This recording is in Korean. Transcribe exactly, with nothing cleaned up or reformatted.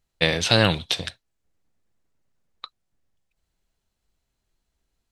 네, 사냥 못해.